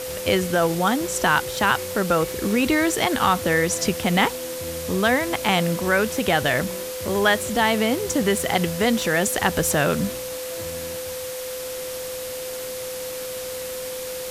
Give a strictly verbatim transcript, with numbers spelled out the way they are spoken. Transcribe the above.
is the one-stop shop for both readers and authors to connect, learn, and grow together. Let's dive into this adventurous episode.